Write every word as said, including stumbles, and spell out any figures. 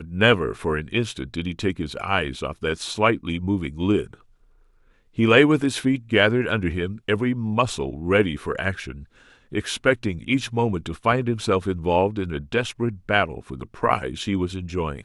But never for an instant did he take his eyes off that slightly moving lid. He lay with his feet gathered under him, every muscle ready for action, expecting each moment to find himself involved in a desperate battle for the prize he was enjoying.